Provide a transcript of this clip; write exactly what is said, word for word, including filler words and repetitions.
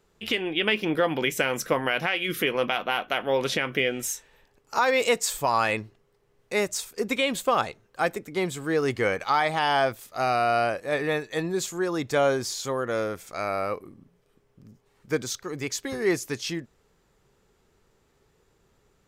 You're making grumbly sounds, comrade. How are you feeling about that, that Roll of Champions? I mean, it's fine. It's the game's fine. I think the game's really good. I have, uh, and, and this really does sort of, uh, the, the experience that you